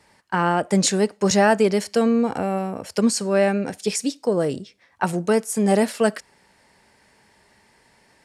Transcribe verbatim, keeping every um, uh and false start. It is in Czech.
A ten člověk pořád jede v tom, v tom svojem, v těch svých kolejích a vůbec nereflektuje